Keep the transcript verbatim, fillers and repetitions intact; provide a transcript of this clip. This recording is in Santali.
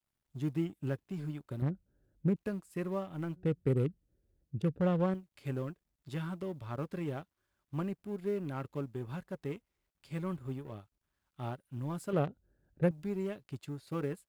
ᱡᱩᱫᱤ ᱞᱟᱹᱠᱛᱤ ᱦᱩᱭᱩᱜ ᱠᱟᱱᱟ, ᱢᱤᱫᱴᱟᱝ ᱥᱮᱨᱣᱟ ᱟᱱᱟᱜ ᱛᱮ ᱯᱮᱨᱮᱡ ᱡᱚᱯᱲᱟᱣᱟᱱ ᱠᱷᱮᱞᱳᱰ ᱡᱟᱦᱟᱸ ᱫᱚ ᱵᱷᱟᱨᱚᱛ ᱨᱮᱭᱟᱜ ᱢᱚᱱᱤᱯᱩᱨ ᱨᱮ ᱱᱟᱲᱠᱳᱞ ᱵᱮᱣᱦᱟᱨ ᱠᱟᱛᱮ ᱠᱷᱮᱞᱳᱰ ᱦᱩᱭᱩᱜᱼᱟ ᱟᱨ ᱱᱚᱣᱟ ᱥᱟᱞᱟᱜ ᱨᱟᱜᱽᱵᱤ ᱨᱮᱭᱟᱜ ᱠᱤᱪᱷᱩ ᱥᱚᱨᱮᱥ